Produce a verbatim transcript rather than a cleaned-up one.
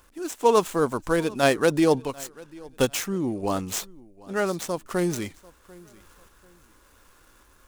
He was full of fervor, prayed at night, read the old books, the true ones, and read himself crazy.